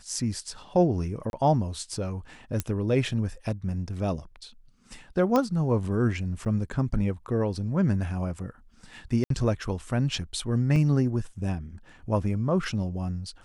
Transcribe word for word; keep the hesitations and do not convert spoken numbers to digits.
ceased wholly, or almost so, as the relation with Edmund developed. There was no aversion from the company of girls and women, however. The intellectual friendships were mainly with them, while the emotional ones